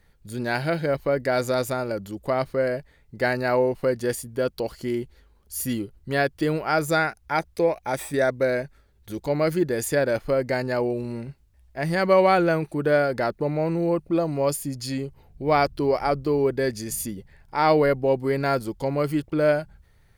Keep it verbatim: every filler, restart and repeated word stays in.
Dunyahehe ƒe gazazã le dukɔa ƒe ganyawo ƒe dzeside tɔxɛ si míate ŋu azã atɔ afia be dukɔmevi ɖe sia ɖe ƒe ganyawo ŋu. Ehiã be woalé ŋku ɖe gakpɔmɔnuwo kple mɔ si dzi woato ado wo ɖe dzi si awɔe bɔbɔe na dukɔmevi kple